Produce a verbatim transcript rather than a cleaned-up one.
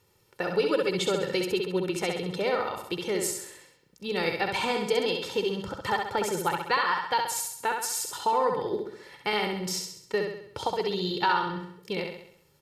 that we would have ensured that these people would be taken care of, because, you know, a pandemic hitting places like that, that's that's horrible. And the poverty, um, you know,